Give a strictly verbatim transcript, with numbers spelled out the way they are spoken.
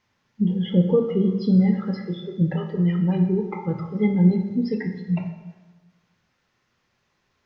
De son côté, Tinef reste le second partenaire maillot pour la troisième année consécutive.